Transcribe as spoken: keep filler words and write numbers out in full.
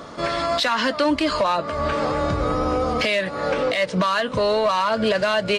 चाहतों के ख्वाब, फिर एतबार को आग लगा दे